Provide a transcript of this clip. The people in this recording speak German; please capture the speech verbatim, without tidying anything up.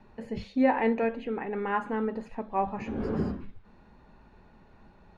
es sich hier eindeutig um eine Maßnahme des Verbraucherschutzes.